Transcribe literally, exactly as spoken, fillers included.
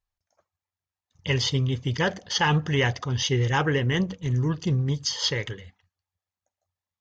El significat s'ha ampliat considerablement en l'últim mig segle.